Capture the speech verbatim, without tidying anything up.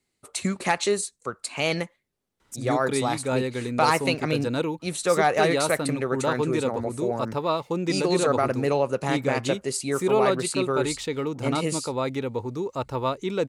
two catches for ten yards last week. But I think, I mean, you've still got, I expect him to return to his normal form. Eagles are about a middle of the pack matchup this year for wide receivers. And his